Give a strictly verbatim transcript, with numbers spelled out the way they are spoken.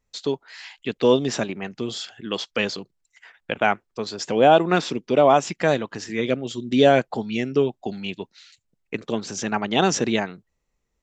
esto, yo todos mis alimentos los peso, ¿verdad? Entonces, te voy a dar una estructura básica de lo que sería, digamos, un día comiendo conmigo. Entonces, en la mañana serían